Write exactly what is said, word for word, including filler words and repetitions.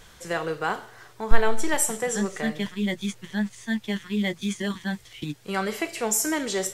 vers le bas. On ralentit la synthèse vocale. vingt-cinq avril à dix, vingt-cinq avril à dix heures vingt-huit. Et en effectuant ce même geste